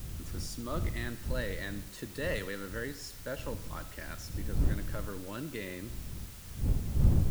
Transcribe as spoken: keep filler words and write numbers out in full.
It's a Smug and Play, and today we have a very special podcast because we're going to cover one game